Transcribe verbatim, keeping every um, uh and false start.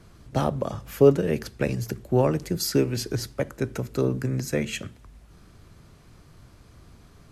Baba further explains the quality of service expected of the organization.